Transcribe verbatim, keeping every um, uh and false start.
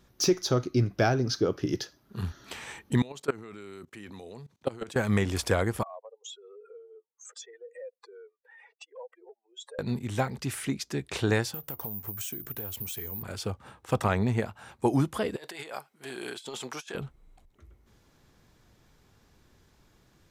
TikTok end Berlingske og P et. Mm. I morges, der hørte P et Morgen, der hørte jeg Amalie Stærke fra Arbejdermuseet øh, fortælle, at øh, de oplever modstanden i langt de fleste klasser, der kommer på besøg på deres museum, altså for drengene her. Hvor udbredt er det her, øh, sådan som du ser det?